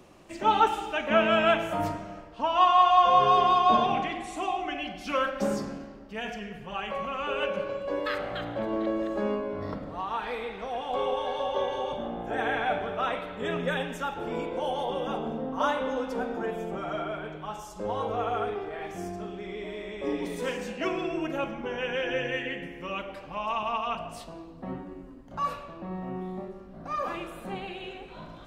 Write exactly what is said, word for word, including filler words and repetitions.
Discuss the guests. How did so many jerks get invited? I know there were like millions of people. I would have preferred a smaller guest list. Who said you would have made the cut? Ah. I say